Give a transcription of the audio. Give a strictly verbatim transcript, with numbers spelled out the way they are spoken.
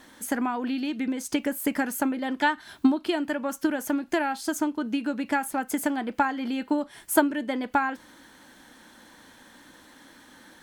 शर्मा ओलीले बिमस्टेक शिखर सम्मेलनका मुख्य अन्तर्वस्तु र संयुक्त राष्ट्र संघको दिगो विकास लक्ष्यसँग नेपालले लिएको समृद्ध नेपाल